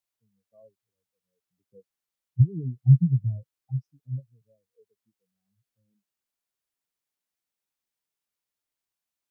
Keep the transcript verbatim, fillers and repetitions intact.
in mythology like generation because really I think about I see I look at a lot of older people now and